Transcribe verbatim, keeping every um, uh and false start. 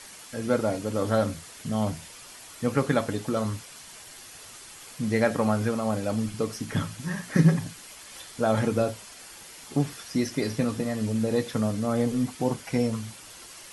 Es verdad, es verdad. O sea, no. Yo creo que la película llega al romance de una manera muy tóxica. La verdad. Uf, sí, es que, es que no tenía ningún derecho, no, no había un por qué.